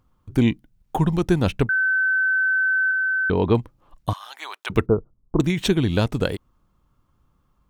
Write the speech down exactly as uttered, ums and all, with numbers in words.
ത്തിൽ കുടുംബത്തെ നഷ്ട ലോകം ആകെ ഒറ്റപ്പെട്ട് പ്രതീക്ഷകളില്ലാത്തതായി.